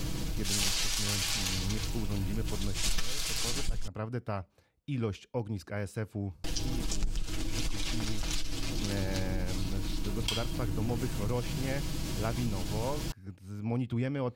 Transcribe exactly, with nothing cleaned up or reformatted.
kiedy jesteśmy, nie współrządzimy, podnosimy, to to, że tak naprawdę ta ilość ognisk A S F-u w gospodarstwach domowych rośnie lawinowo. Monitorujemy od